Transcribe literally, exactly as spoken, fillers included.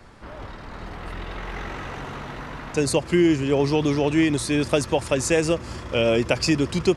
Ça ne sort plus, je veux dire, au jour d'aujourd'hui, une société de transport française euh, est taxée de toutes